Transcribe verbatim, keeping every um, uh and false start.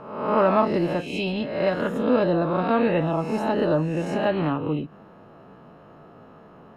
Dopo la morte di Fazzini, le attrezzature del laboratorio vennero acquistate dall'Università di Napoli.